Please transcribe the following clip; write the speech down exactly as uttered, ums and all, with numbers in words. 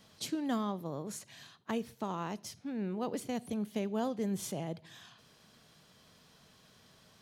two novels, I thought, hmm, what was that thing Fay Weldon said?